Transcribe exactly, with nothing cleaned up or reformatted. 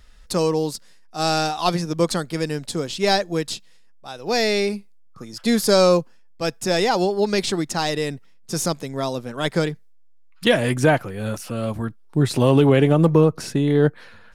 totals. Uh, obviously, the books aren't giving them to us yet, which, by the way, please do so. But, uh, yeah, we'll we'll make sure we tie it in to something relevant. Right, Cody? Yeah, exactly. Uh, so we're we're slowly waiting on the books here.